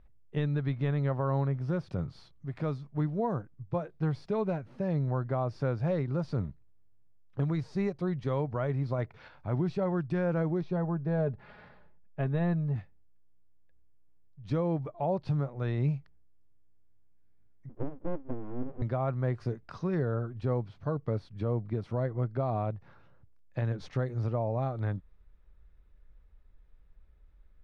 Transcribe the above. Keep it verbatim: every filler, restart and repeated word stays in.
in the beginning of our own existence, because we weren't. But there's still that thing where God says, hey, listen. And we see it through Job, right? He's like, I wish I were dead. I wish I were dead. And then Job ultimately, and God makes it clear Job's purpose. Job gets right with God, and it straightens it all out. And then